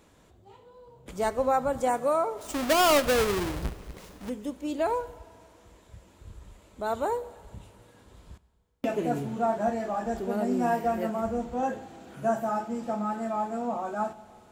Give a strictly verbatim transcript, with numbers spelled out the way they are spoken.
जागो बाबर जागो, सुबह हो गई, दूध पी लो बाबर। जब तक पूरा घर इबादत को नहीं आएगा नमाजों पर, दस आदमी कमाने वालों हालात